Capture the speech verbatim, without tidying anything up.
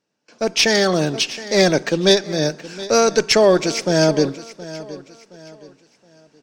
a challenge, and a commitment. Uh, the charges found in